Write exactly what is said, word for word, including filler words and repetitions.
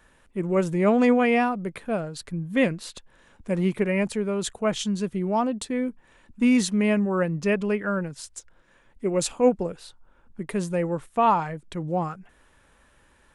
It was the only way out because, convinced that he could answer those questions if he wanted to, these men were in deadly earnest. It was hopeless because they were five to one.